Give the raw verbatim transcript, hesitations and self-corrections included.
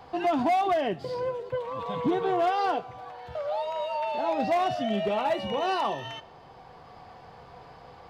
Mahowitz! Give it up! That was awesome, you guys. Wow!